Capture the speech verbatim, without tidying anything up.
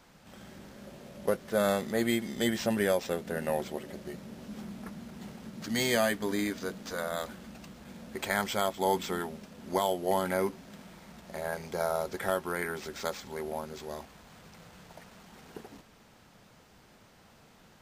But uh, maybe maybe somebody else out there knows what it could be. To me, I believe that uh, the camshaft lobes are well worn out, and uh, the carburetor is excessively worn as well.